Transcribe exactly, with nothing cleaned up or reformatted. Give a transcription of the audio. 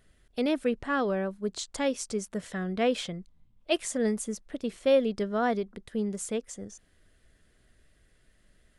In every power of which taste is the foundation, excellence is pretty fairly divided between the sexes.